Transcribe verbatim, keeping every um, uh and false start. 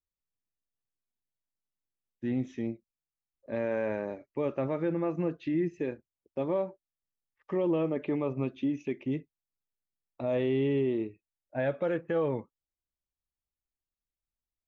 Sim, sim. É, pô, eu tava vendo umas notícias, eu tava scrollando aqui umas notícias aqui, aí, aí apareceu,